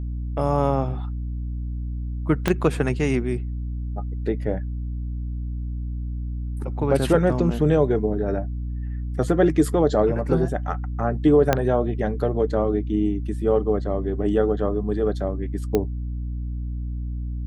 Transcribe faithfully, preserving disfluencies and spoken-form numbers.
आ, कोई trick question है क्या ये भी? हाँ, ठीक है। सबको बचा बचपन में सकता हूँ तुम मैं। सुने होगे बहुत ज्यादा। सबसे पहले किसको बचाओगे? मतलब जैसे आ, आंटी को बचाने जाओगे कि अंकल को बचाओगे कि किसी और को बचाओगे, भैया को बचाओगे, मुझे बचाओगे, किसको?